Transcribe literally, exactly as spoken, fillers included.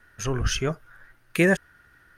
resolució queda